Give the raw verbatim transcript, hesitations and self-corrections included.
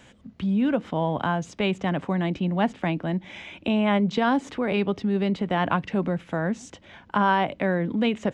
beautiful uh, space down at four nineteen West Franklin, and just were able to move into that October first, uh, or late